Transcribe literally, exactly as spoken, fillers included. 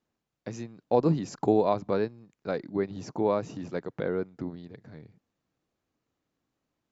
as in although he scold us but then like when he scold us he's like a parent to me that kind